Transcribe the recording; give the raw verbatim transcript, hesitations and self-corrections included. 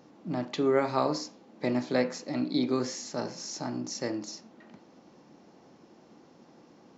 Natura House Panaflex and Ego Sunsense